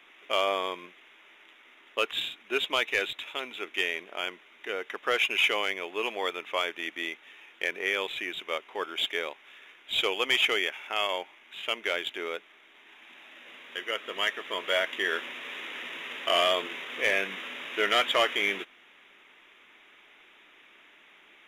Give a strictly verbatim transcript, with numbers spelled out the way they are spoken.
Um, let's. This mic has tons of gain. I'm uh, compression is showing a little more than five D B, and A L C is about quarter scale. So let me show you how some guys do it. They've got the microphone back here, um, and they're not talking